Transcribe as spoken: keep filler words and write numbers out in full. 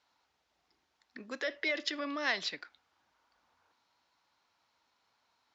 гутоперчивый мальчик